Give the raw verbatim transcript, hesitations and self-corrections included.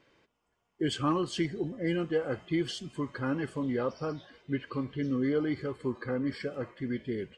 Es handelt sich um einen der aktivsten Vulkane von Japan mit kontinuierlicher vulkanischer Aktivität.